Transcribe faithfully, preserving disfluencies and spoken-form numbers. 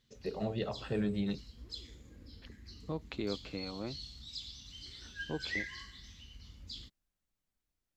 C'était envie après le dîner. Ok, ok, ouais. Ok.